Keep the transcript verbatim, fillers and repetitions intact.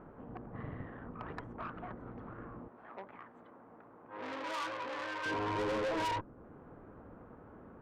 Or this podcast tomorrow. The whole cast.